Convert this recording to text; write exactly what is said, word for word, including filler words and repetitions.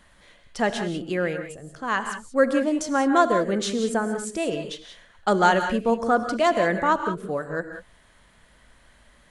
Touching the earrings and clasp were given to my mother when she was on the stage. A lot of people clubbed together and bought them for her.